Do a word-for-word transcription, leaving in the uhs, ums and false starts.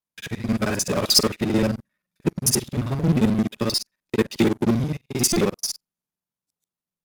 Für Hinweise auf solche Lehren finden sich im Harmonienmythos der Theogonie Hesiods.